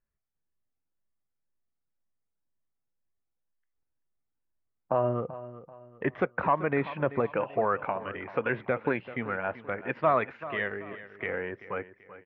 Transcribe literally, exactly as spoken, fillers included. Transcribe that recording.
Uh, it's a combination of like a horror comedy, so there's definitely a humor aspect. It's not like scary, scary. It's like